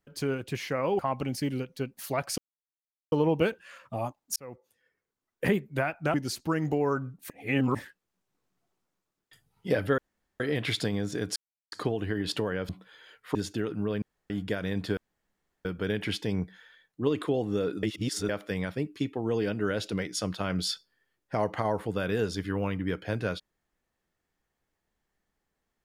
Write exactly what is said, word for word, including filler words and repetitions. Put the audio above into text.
to to show competency to, to flex a little bit. Uh, so, hey, that that would be the springboard for him. Yeah, very very interesting. Is it's cool to hear your story. I've just really you got into it, but interesting, really cool. The the E C F thing. I think people really underestimate sometimes how powerful that is if you're wanting to be a pen tester.